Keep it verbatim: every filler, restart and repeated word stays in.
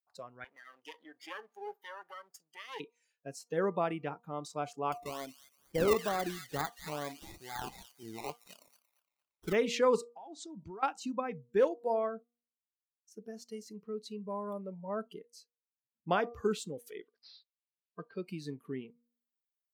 on right now and get your Gen four Theragun today. That's therabody.com slash locked on. Therabody.com slash locked on. Today's show is also brought to you by Built Bar. It's the best tasting protein bar on the market. My personal favorites are cookies and cream.